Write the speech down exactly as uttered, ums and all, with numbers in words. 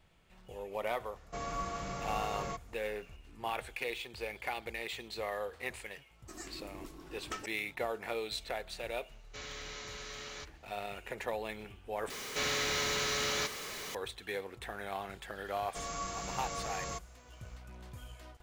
or whatever. Um, the modifications and combinations are infinite. So this would be garden hose type setup, uh, controlling water, of course, to be able to turn it on and turn it off on the hot side.